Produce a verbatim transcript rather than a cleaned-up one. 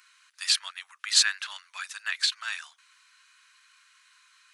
This money would be sent on by the next mail.